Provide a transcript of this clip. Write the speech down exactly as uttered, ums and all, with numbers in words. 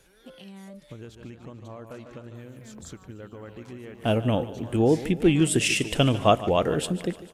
And I'll just click on heart icon here, so it will automatically. I don't know. Do old people use a shit ton of hot water or something?